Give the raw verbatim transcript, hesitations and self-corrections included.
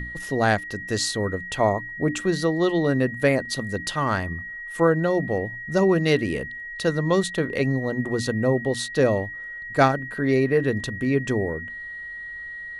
Both laughed at this sort of talk, which was a little in advance of the time, for a noble, though an idiot, to the most of England was a noble still, God created and to be adored.